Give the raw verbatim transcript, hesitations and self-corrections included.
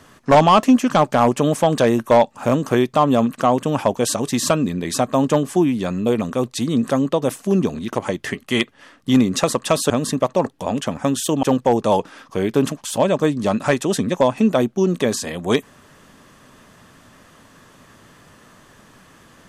羅馬天主教教宗方濟各響佢擔任教宗後嘅首次新年彌撒當中，呼籲人類能夠展現更多嘅寬容以及係團結。現年七十七歲，響聖伯多祿廣場向蘇馬中報道，佢敦促所有嘅人係組成一個兄弟般嘅社會。